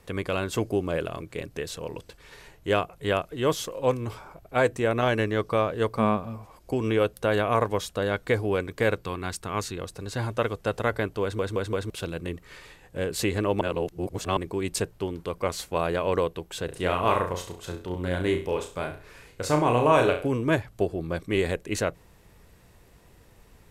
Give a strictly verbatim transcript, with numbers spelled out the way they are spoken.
että minkälainen suku meillä on kenties ollut. Ja, ja jos on äiti ja nainen, joka, joka kunnioittaa ja arvostaa ja kehuen kertoo näistä asioista, niin sehän tarkoittaa, että rakentuu esimerkiksi niin siihen omaan luvuun, niin kuin itsetunto kasvaa ja odotukset ja arvostuksen tunne ja niin poispäin. Ja samalla lailla, kun me puhumme, miehet, isät,